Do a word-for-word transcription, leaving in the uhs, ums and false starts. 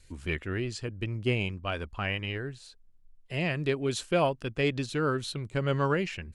Victories had been gained by the pioneers, and it was felt that they deserved some commemoration.